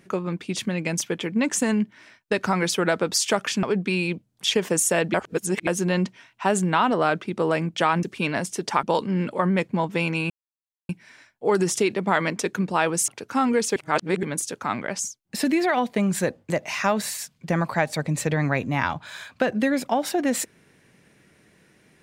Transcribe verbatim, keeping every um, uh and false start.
of impeachment against Richard Nixon that Congress wrote up obstruction. That would be, Schiff has said, the president has not allowed people like John subpoenas to talk to Bolton or Mick Mulvaney or the State Department to comply with to Congress or agreements to Congress. So these are all things that, that House Democrats are considering right now. But there's also this